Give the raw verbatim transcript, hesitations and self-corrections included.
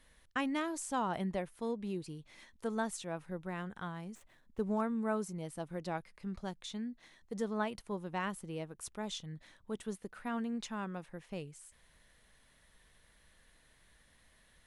I now saw in their full beauty the luster of her brown eyes, the warm rosiness of her dark complexion, the delightful vivacity of expression which was the crowning charm of her face.